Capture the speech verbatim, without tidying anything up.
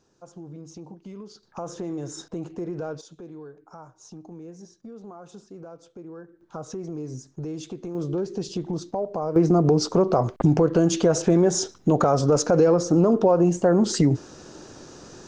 máximo vinte e cinco quilos. As fêmeas têm que ter idade superior a cinco meses e os machos idade superior a seis meses, desde que tenham os dois testículos palpáveis na bolsa escrotal. Importante que as fêmeas, no caso das cadelas, não podem estar no cio.